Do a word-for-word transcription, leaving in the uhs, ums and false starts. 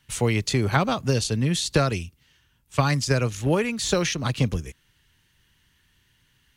for you, too. How about this? A new study finds that avoiding social – I can't believe it.